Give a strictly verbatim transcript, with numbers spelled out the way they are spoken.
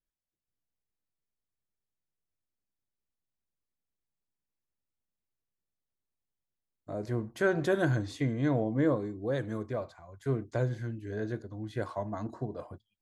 啊，就真真的很幸运，因为我没有，我也没有调查，我就单纯觉得这个东西好像蛮酷的，